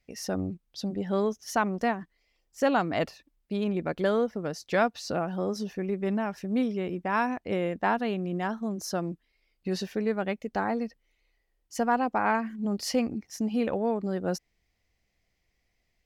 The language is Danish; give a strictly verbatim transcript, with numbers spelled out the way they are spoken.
som, som vi havde sammen der. Selvom at vi egentlig var glade for vores jobs, og havde selvfølgelig venner og familie i hver, øh, hverdagen i nærheden, som jo selvfølgelig var rigtig dejligt, så var der bare nogle ting sådan helt overordnet i vores